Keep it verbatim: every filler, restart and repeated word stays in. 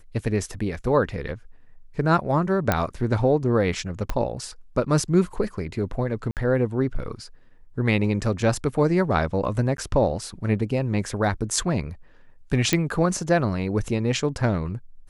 if it is to be authoritative, cannot wander about through the whole duration of the pulse, but must move quickly to a point of comparative repose, remaining until just before the arrival of the next pulse, when it again makes a rapid swing, finishing coincidentally with the initial tone